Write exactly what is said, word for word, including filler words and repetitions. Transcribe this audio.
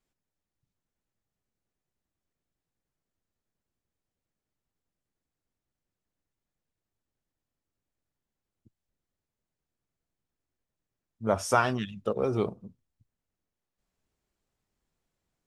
Lasaña y todo eso.